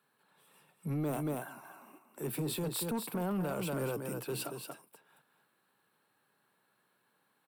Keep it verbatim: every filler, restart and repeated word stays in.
Men, men det finns ju ett stort men där som är rätt intressant.